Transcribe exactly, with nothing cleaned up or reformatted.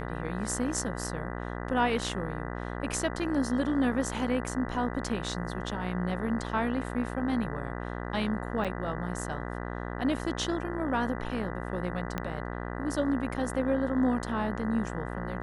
to hear you say so, sir, but I assure you, excepting those little nervous headaches and palpitations which I am never entirely free from anywhere, I am quite well myself, and if the children were rather pale before they went to bed, it was only because they were a little more tired than usual from their